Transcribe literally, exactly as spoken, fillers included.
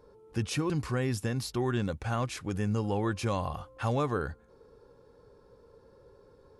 The chosen prey is then stored in a pouch within the lower jaw. However,